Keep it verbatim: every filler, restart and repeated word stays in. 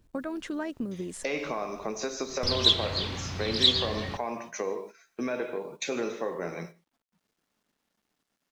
Or don't you like movies? ACON consists of several departments, ranging from con control to medical, children's programming.